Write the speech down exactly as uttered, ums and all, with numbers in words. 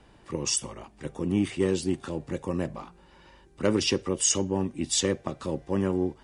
prostora. Preko njih jezdi kao preko neba. Prevrće pred sobom i cepa kao ponjavu